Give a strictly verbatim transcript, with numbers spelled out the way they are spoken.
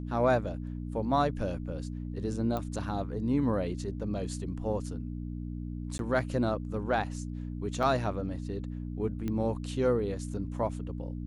However, for my purpose, it is enough to have enumerated the most important. To reckon up the rest, which I have omitted, would be more curious than profitable.